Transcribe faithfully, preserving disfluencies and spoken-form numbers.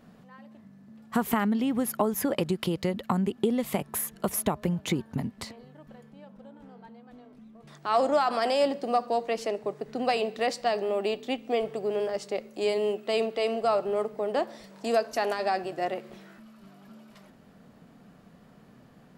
Her family was also educated on the ill effects of stopping treatment. ಅವರು ಆ ಮನೆಯಲ್ಲಿ ತುಂಬ ಕೋಆಪರೇಷನ್ ಕೊಟ್ಟು ತುಂಬ ಇಂಟ್ರೆಸ್ಟ್ ಆಗಿ ನೋಡಿ ಟ್ರೀಟ್ಮೆಂಟ್ಗೂ ಅಷ್ಟೇ ಏನು ಟೈಮ್ ಟೈಮ್ಗೂ ಅವ್ರು ನೋಡಿಕೊಂಡು ಇವಾಗ ಚೆನ್ನಾಗಾಗಿದ್ದಾರೆ.